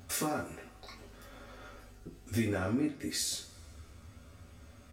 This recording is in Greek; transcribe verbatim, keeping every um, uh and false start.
Φαν. Δυναμίτης.